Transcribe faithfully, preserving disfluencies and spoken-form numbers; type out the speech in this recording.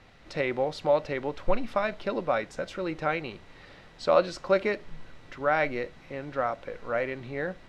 table, small table, twenty-five kilobytes. That's really tiny. So I'll just click it, drag it, and drop it right in here.